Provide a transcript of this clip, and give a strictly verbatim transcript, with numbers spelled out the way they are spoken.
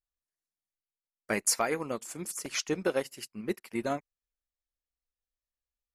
Bei zweihundertfünfzig stimmberechtigten Mitgliedern